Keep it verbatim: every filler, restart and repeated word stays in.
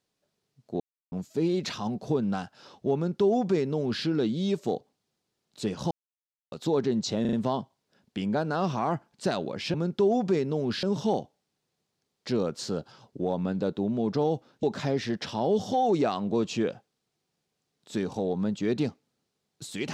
过程非常困难，我们都被弄湿了衣服。最后，我坐正前方，饼干男孩在我身，我们都被弄身后。这次我们的独木舟又开始朝后仰过去。最后我们决定随他